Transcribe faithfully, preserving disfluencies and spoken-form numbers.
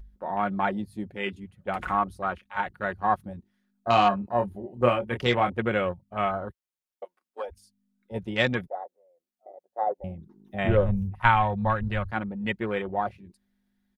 on my YouTube page, youtube.com slash at Craig Hoffman, um, of the, the Kayvon Thibodeau uh, blitz at the end of that game, uh, the tie game, and, yeah. and how Martindale kind of manipulated Washington.